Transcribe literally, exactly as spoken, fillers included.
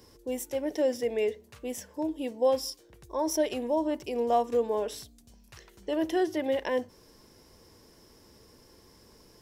with Demet Özdemir, with whom he was also involved in love rumors. Demet Özdemir and